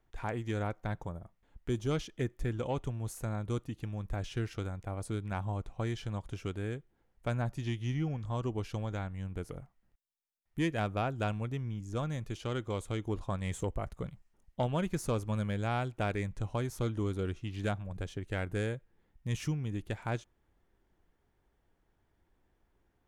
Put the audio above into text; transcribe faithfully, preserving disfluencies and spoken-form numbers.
تایید یا رد نکنم. به جاش اطلاعات و مستنداتی که منتشر شدن توسط نهادهای شناخته شده و نتیجه گیری اونها رو با شما در میون بذارم. بیایید اول در مورد میزان انتشار گازهای گلخانه‌ای صحبت کنیم. آماری که سازمان ملل در انتهای سال دو هزار و هجده منتشر کرده نشون میده که حجم